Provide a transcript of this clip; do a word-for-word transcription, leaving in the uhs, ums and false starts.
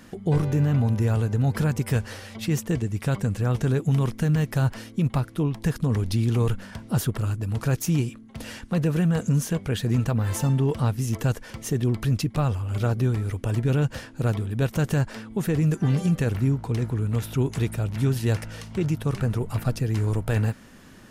ordine mondială democratică și este dedicat, între altele, unor teme ca impactul tehnologiilor asupra democrației. Mai devreme însă, președinta Maia Sandu a vizitat sediul principal al Radio Europa Liberă, Radio Libertatea, oferind un interviu colegului nostru Ricard Iuzviac, editor pentru afaceri europene.